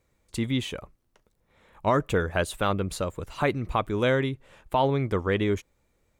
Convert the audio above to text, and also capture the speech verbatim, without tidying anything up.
T V show. Arter has found himself with heightened popularity following the radio show.